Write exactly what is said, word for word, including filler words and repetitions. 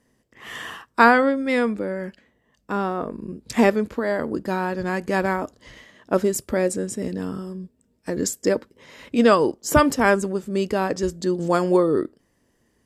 I remember um, having prayer with God, and I got out of his presence, and um, I just stepped, you know, sometimes with me, God just do one word.